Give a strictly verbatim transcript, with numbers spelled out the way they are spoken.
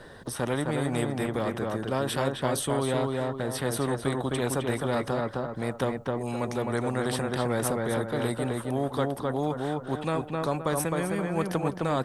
Salary मेरी नहीं दे पाते थे, ला- शायद पाँच सौ या छः सौ रुपये कुछ ऐसा देख रहा था मैं तब। मतलब रेमुनरेशन था वैसा प्यार का, लेकिन वो कट वो उतना कम पैसे में भी मतलब उतना